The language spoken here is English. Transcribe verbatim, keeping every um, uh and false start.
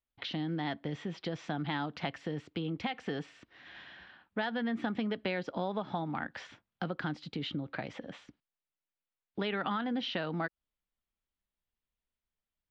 that this is just somehow Texas being Texas, rather than something that bears all the hallmarks of a constitutional crisis. Later on in the show, Mark